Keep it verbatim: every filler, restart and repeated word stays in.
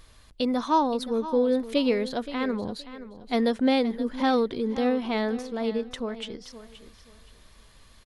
In the halls were golden figures of animals, and of men who held in their hands lighted torches.